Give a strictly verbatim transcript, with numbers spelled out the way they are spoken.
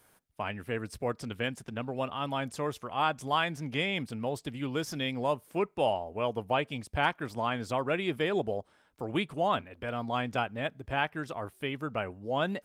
Find your favorite sports and events at the number one online source for odds, lines, and games. And most of you listening love football. Well, the Vikings-Packers line is already available for week one at bet online dot net. The Packers are favored by one